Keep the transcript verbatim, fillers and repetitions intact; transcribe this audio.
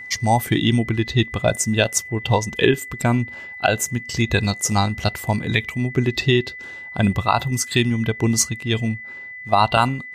Engagement für E-Mobilität bereits im Jahr zweitausendelf begann als Mitglied der nationalen Plattform Elektromobilität, einem Beratungsgremium der Bundesregierung, war dann